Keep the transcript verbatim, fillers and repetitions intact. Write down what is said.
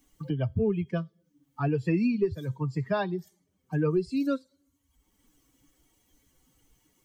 obras públicas, a los ediles, a los concejales, a los vecinos